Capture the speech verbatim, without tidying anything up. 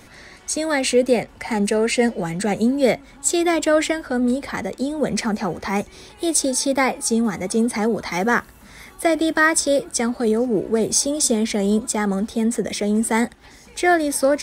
今晚十点，看周深玩转音乐，期待周深和米卡的英文唱跳舞台，一起期待今晚的精彩舞台吧。在第八期将会有五位新鲜声音加盟天赐的声音三，这里所